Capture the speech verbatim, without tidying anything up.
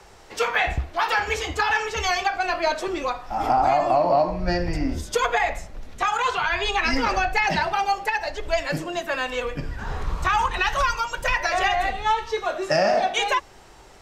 Stop it! What a mission! Tell them mission you're going to be a two million. How many? Stop it! Tell us what I'm going to tell you. I'm going to tell you when as soon as I know it. Town and I don't want to tell you. It's